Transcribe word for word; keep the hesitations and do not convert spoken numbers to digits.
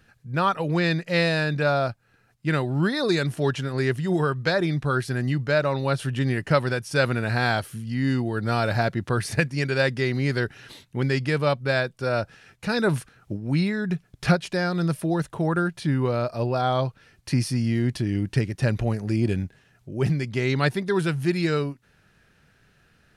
not a win. And, uh, you know, really, unfortunately, if you were a betting person and you bet on West Virginia to cover that seven and a half, you were not a happy person at the end of that game either. When they give up that uh, kind of weird touchdown in the fourth quarter to uh, allow T C U to take a ten-point lead and win the game. I think there was a video